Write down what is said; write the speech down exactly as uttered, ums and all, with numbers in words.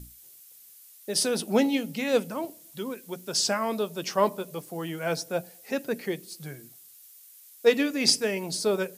It says, when you give, don't do it with the sound of the trumpet before you, as the hypocrites do. They do these things so that